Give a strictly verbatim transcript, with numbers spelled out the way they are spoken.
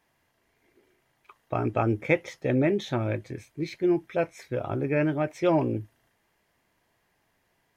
Beim Bankett der Menschheit ist nicht genug Platz für alle Generationen.